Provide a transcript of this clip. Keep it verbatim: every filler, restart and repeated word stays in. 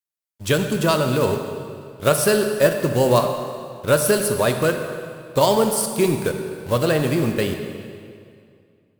జంతుజాలంలో Russell earth బోవా, Russell's wiper, common skink మొదలైనవి ఉంటాయి.